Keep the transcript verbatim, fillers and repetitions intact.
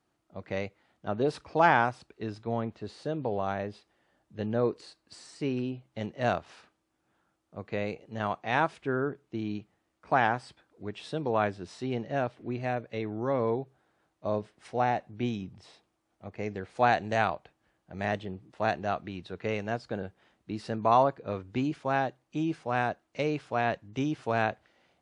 Okay, now this clasp is going to symbolize the notes C and F. Okay, now after the clasp, which symbolizes C and F, we have a row of flat beads. Okay, they're flattened out. Imagine flattened out beads, okay, and that's going to be symbolic of B flat, E flat, A flat, D flat,